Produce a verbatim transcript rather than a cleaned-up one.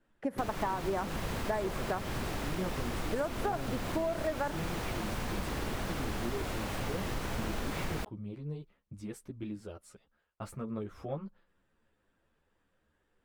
che fa da cavia, da esca. Lo zombi corre verso... к умеренной дестабилизации. Основной фон